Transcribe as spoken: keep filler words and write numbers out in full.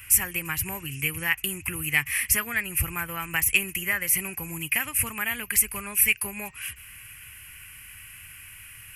de MásMóvil, deuda incluida. Según han informado ambas entidades en un comunicado, formarán lo que se conoce como